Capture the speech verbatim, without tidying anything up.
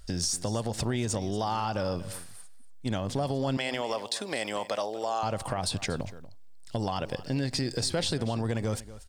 is the level three is a lot of, you know, it's level one manual, level two manual, but a lot of CrossFit Journal, a lot of it. And especially the one we're going to go through